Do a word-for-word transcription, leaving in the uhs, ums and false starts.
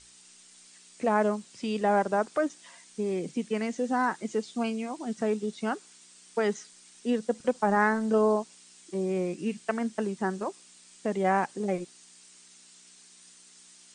Claro, sí, la verdad, pues eh, si tienes esa, ese sueño, esa ilusión, pues irte preparando, eh, irte mentalizando sería la